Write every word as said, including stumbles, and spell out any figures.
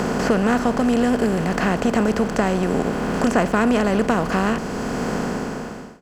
ส่วนมากเขาก็มีเรื่องอื่นนะคะที่ทำให้ทุกข์ใจอยู่คุณสายฟ้ามีอะไรหรือเปล่าคะ